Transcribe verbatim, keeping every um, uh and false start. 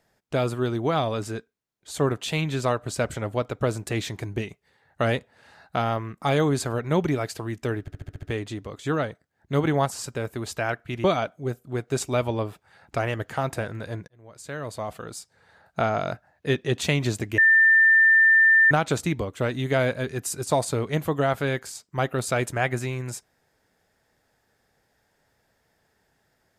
does really well is it sort of changes our perception of what the presentation can be, right? Um, I always have heard nobody likes to read thirty-page ebooks. You're right. Nobody wants to sit there through a static P D F. But with, with this level of dynamic content and, and, and what Seros offers, uh, it, it changes the game. Not just ebooks, right? You got it's it's also infographics, microsites, magazines.